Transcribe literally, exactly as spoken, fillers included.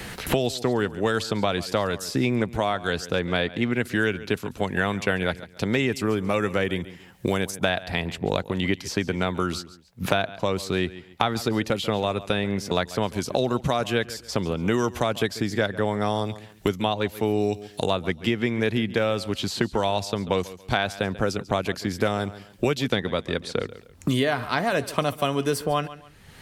full story of where somebody started, seeing the progress they make, even if you're at a different point in your own journey. Like, to me, it's really motivating when it's that tangible, like when you get to see the numbers that closely. Obviously, we touched on a lot of things, like some of his older projects, some of the newer projects he's got going on with Motley Fool, a lot of the giving that he does, which is super awesome, both past and present projects he's done. What'd you think about the episode? Yeah, I had a ton of fun with this one.